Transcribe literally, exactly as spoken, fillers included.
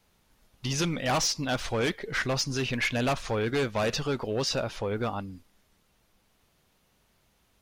Diesem ersten Erfolg schlossen sich in schneller Folge weitere große Erfolge an.